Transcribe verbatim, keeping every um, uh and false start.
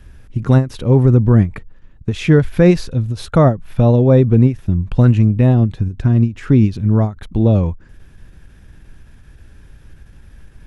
He glanced over the brink. The sheer face of the scarp fell away beneath them, plunging down to the tiny trees and rocks below.